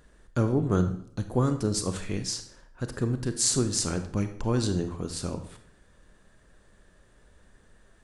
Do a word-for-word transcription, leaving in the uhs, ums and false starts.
A woman acquaintance of his had committed suicide by poisoning herself.